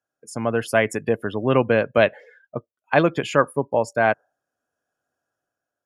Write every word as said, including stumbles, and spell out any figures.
At some other sites, it differs a little bit, but uh, I looked at Sharp Football Stats.